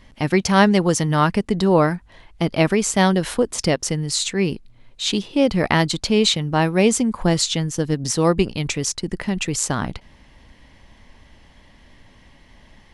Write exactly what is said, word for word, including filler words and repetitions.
Every time there was a knock at the door, at every sound of footsteps in the street, she hid her agitation by raising questions of absorbing interest to the countryside.